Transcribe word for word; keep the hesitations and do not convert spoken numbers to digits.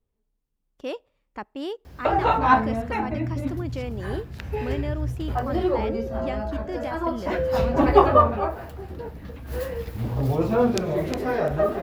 Okay, tapi I nak fokus kepada customer journey menerusi konten yang kita dah select.